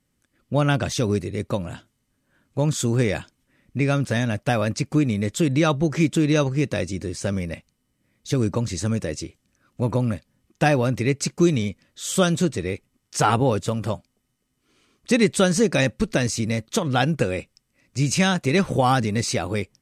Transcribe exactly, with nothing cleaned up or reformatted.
我哪甲小辉伫咧讲啦，讲苏慧啊，你敢知影啦？台湾这几年咧最了不起、最了不起的代志就是啥物呢？小辉讲是啥物代志？我讲咧，台湾伫咧这几年选出一个查某的总统，这个全世界不但是呢足难得的，而且伫咧华人的社会